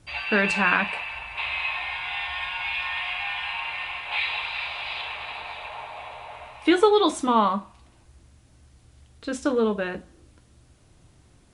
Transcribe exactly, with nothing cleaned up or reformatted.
her attack. Feels a little small. Just a little bit.